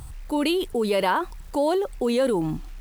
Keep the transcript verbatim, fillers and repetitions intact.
कुडी उयरा कोल उयरूम।